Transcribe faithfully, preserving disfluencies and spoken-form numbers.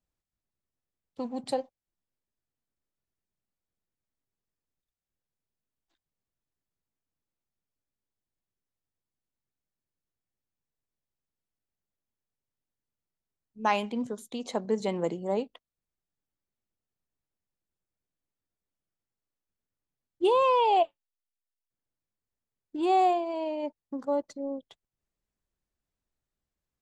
तू पूछ चल। नाइनटीन फिफ्टी छब्बीस जनवरी, राइट। ये ये गॉट इट।